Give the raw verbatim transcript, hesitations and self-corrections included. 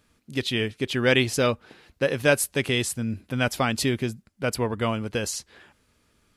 get you get you ready. So that if that's the case, then then that's fine too, because that's where we're going with this.